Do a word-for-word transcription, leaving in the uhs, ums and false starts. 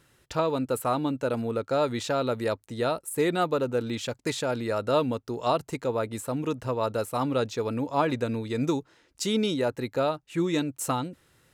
ನಿಷ್ಠಾವಂತ ಸಾಮಂತರ ಮೂಲಕ ವಿಶಾಲ ವ್ಯಾಪ್ತಿಯ, ಸೇನಾಬಲದಲ್ಲಿ ಶಕ್ತಿಶಾಲಿಯಾದ ಮತ್ತು ಆರ್ಥಿಕವಾಗಿ ಸಮೃದ್ಧವಾದ ಸಾಮ್ರಾಜ್ಯವನ್ನು ಆಳಿದನು ಎಂದು ಚೀನೀ ಯಾತ್ರಿಕ ಹ್ಯುಯೆನ್ ತ್ಸಾಂಗ್